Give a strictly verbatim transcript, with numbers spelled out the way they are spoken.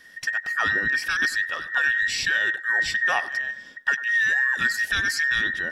Hello, this fantasy, I should or should not. Are you the fantasy manager?